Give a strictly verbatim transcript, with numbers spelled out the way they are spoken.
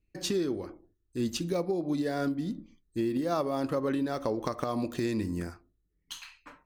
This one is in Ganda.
kyewa ekigaba obuyambi eri abantu abalina akawuka ka mukenenya.